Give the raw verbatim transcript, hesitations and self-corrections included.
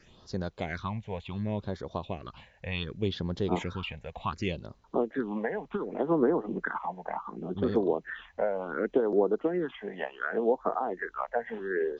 现在改行做熊猫，开始画画了。哎，为什么这个时候选择跨界呢？呃，这个没有，对我来说没有什么改行不改行的，就是我，呃，对我的专业是演员，我很爱这个，但是